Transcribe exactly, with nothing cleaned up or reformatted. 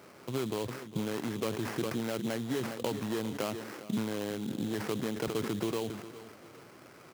bo Izba Dyscyplinarna jest objęta, jest objęta procedurą